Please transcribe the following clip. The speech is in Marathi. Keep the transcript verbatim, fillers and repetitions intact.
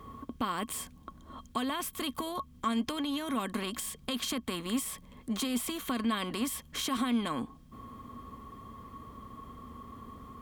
पाच. ऑलास्त्रिको आंतोनियो रॉड्रिक्स एकशे तेवीस. जेसी फर्नांडिस शहाण्णव.